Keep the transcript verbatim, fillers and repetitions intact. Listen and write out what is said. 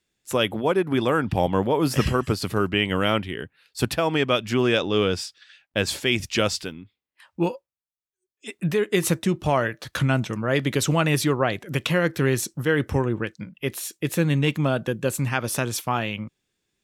It's like, what did we learn, Palmer? What was the purpose of her being around here? So tell me about Juliette Lewis as Faith Justin. Well, it, there, it's a two-part conundrum, right? Because one is, you're right, the character is very poorly written. It's it's an enigma that doesn't have a satisfying